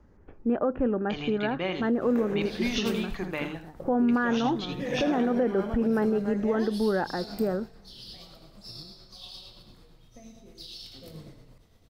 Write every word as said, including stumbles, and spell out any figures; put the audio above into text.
ne okelo masira mane oluongo ni Kisumu. Kuom mano, Kenya nobedo piny manigi duond bura achiel